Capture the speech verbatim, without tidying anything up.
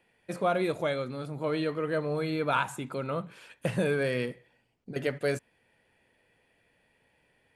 es jugar videojuegos, ¿no? Es un hobby yo creo que muy básico, ¿no? De, de que pues